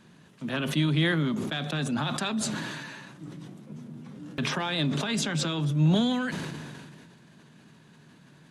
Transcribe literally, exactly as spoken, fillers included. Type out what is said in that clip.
We've had a few here who have baptized in hot tubs. To try and place ourselves more